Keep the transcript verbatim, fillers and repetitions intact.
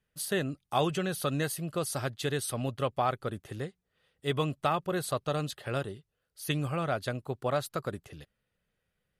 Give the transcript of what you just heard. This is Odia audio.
ସେନ୍ ଆଉ ଜଣେ ସନ୍ନ୍ୟାସୀଙ୍କ ସାହାଯ୍ୟରେ ସମୁଦ୍ର ପାର କରିଥିଲେ ଏବଂ ତା'ପରେ ସତରଞ୍ଜ ଖେଳରେ ସିଂହଳ ରାଜାଙ୍କୁ ପରାସ୍ତ କରିଥିଲେ।